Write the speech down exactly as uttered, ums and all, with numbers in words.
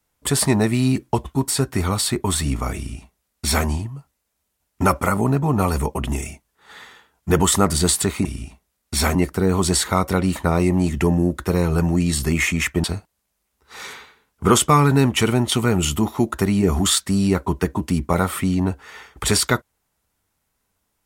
Přesně neví, odkud se ty hlasy ozývají. Za ním? Napravo nebo nalevo od něj? Nebo snad ze střechy? Za některého ze schátralých nájemních domů, které lemují zdejší špince? V rozpáleném červencovém vzduchu, který je hustý jako tekutý parafín, přeskakuje